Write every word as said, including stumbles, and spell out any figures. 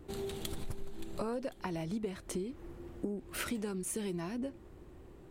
Ode à la liberté ou Freedom Serenade